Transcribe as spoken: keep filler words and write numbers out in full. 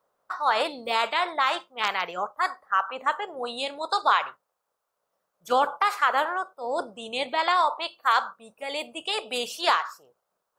হয় ladder like ম্যানারে, অর্থাৎ ধাপে ধাপে মইয়ের মতো বাড়ে। জ্বরটা সাধারণত দিনের বেলা অপেক্ষা বিকালের দিকেই বেশি আসে।